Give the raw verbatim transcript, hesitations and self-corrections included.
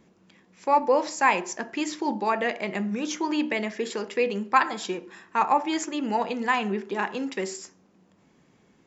For both sides a peaceful border and a mutually beneficial trading partnership are obviously more in line with their interests